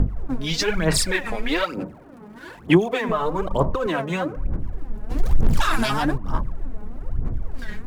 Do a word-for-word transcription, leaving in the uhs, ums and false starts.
이 절 말씀에 보면 욥의 마음은 어떠냐면 반항하는 마음.